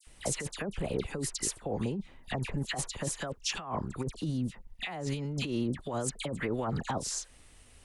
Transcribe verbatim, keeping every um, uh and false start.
My sister played hostess for me and confessed herself charmed with Eve, as indeed was everyone else.